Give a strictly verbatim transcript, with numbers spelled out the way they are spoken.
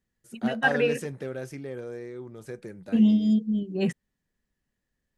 Y A- me parece, Adolescente brasilero de uno setenta y... sí,